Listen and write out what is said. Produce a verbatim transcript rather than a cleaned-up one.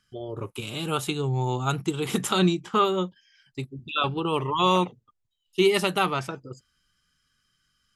como rockero, así como anti-reggaetón y todo. Se escuchaba puro rock. Sí, esa etapa, exacto.